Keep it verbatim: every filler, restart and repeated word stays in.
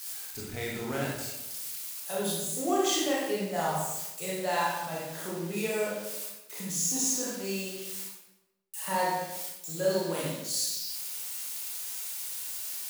to pay the rent. I was fortunate enough in that my career consistently had little wins.